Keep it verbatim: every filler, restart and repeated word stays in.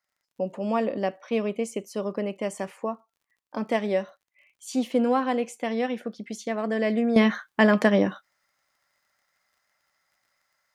Bon, pour moi, la priorité, c'est de se reconnecter à sa foi intérieure. S'il fait noir à l'extérieur, il faut qu'il puisse y avoir de la lumière à l'intérieur.